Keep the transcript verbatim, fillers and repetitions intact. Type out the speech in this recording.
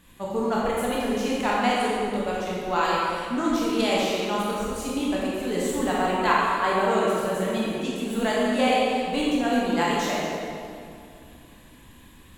con un apprezzamento di circa mezzo punto percentuale. Non ci riesce il nostro flussi feedback che chiude sulla parità ai valori sostanzialmente di chiusura di ieri, ventinovemila ricette.